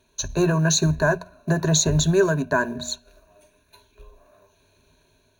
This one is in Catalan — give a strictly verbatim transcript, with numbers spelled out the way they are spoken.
Era una ciutat de tres-cents mil habitants.